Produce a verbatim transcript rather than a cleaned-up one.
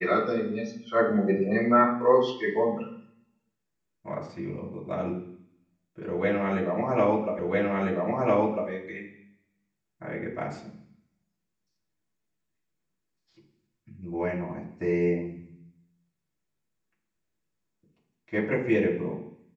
que el alta definición, o sea, como que tiene más pros que contras. No, así, bro, total. Pero bueno, dale, vamos a la otra. Pero bueno, dale, vamos a la otra, a ver qué, a ver qué pasa. Bueno, este, ¿qué prefieres, bro?